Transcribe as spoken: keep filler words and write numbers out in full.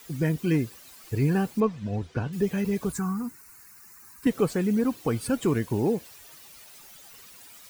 ब्याङ्कले ऋणात्मक मौद्दात देखाइरहेको छ। के कसैले मेरो पैसा चोरेको हो?